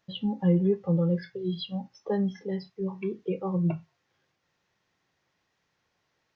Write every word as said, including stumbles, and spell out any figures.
a eu lieu pendant l'exposition Stanislas Urbi et Orbi.